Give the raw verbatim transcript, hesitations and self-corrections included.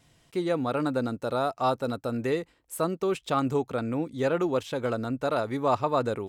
ಆಕೆಯ ಮರಣದ ನಂತರ ಆತನ ತಂದೆ ಸಂತೋಷ್ ಚಾಂಧೋಕ್ರನ್ನು ಎರಡು ವರ್ಷಗಳ ನಂತರ ವಿವಾಹವಾದರು.